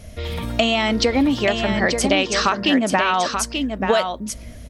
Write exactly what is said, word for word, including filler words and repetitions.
And you're going to hear from her today talking about, talking about what